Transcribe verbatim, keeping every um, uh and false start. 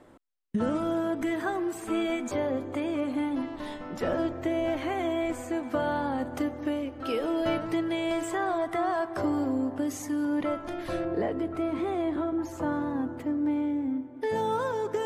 लोग हमसे जलते हैं जलते हैं इस बात पे, क्यों इतने ज्यादा खूबसूरत लगते हैं हम साथ में।